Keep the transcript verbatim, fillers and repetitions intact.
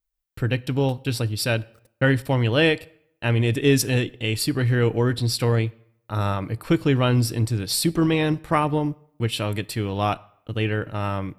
predictable, just like you said, very formulaic. I mean, it is a, a superhero origin story. Um, it quickly runs into the Superman problem, which I'll get to a lot later. Um,